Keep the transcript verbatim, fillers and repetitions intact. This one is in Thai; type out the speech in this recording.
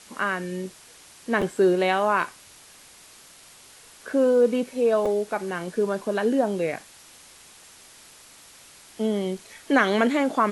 อ่านหนังสือแล้วอ่ะคือดีเทลกับหนังคือมันคนละเรื่องเลยอ่ะอืมหนังมันให้ความ